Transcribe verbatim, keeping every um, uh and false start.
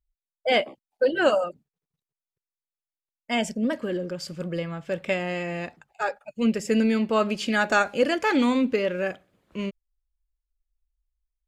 Eh, quello Eh, secondo me quello è il grosso problema, perché a- appunto essendomi un po' avvicinata, in realtà non per